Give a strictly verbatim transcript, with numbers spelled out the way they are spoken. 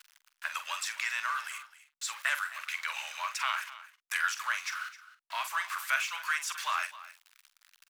And the ones who get in early, so everyone can go home on time. There's Grainger, offering professional-grade supply